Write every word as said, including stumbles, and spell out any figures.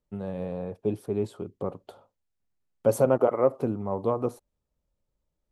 آه، فلفل اسود برضه. بس انا جربت الموضوع ده